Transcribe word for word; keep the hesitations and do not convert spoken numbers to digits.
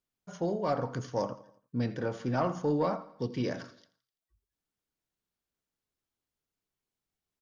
fou a Roquefort, mentre el final fou a Poitiers.